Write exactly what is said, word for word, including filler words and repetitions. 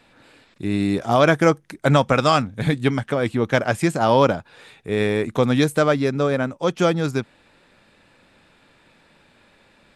Y ahora creo que, ah, no, perdón, yo me acabo de equivocar, así es ahora. Eh, cuando yo estaba yendo eran ocho años de